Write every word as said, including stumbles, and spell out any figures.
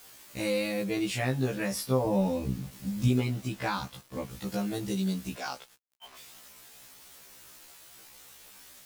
e via dicendo, il resto dimenticato, proprio totalmente dimenticato.